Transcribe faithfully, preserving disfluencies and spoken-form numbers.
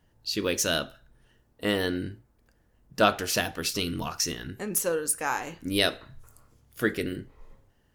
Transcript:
She wakes up, and Doctor Saperstein walks in. And so does Guy. Yep. Freaking